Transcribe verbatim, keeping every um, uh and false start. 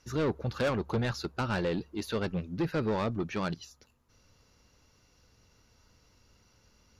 favoriserait au contraire le commerce parallèle et serait donc défavorable aux buralistes.